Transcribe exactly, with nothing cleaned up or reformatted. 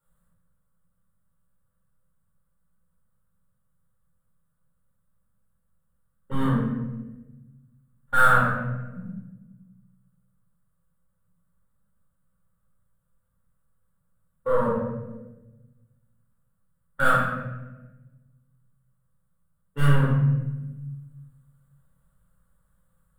हम्म। हाँ। ओ। हाँ। हम्म।